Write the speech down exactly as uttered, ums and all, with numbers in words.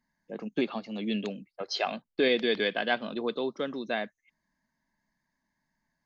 这种对抗性的运动比较强。对对对，大家可能就会都专注在